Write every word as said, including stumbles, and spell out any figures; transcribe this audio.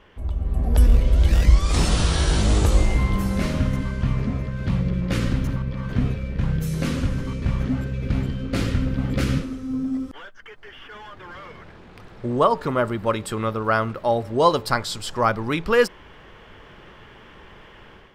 Welcome everybody to another round of World of Tanks subscriber replays.